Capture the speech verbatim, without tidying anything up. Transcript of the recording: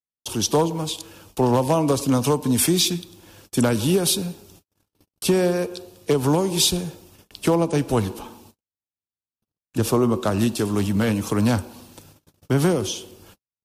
Χριστός μας, προσλαμβάνοντας την ανθρώπινη φύση, την αγίασε και ευλόγησε και όλα τα υπόλοιπα. Γι' αυτό λέμε καλή και ευλογημένη χρονιά. Βεβαίως,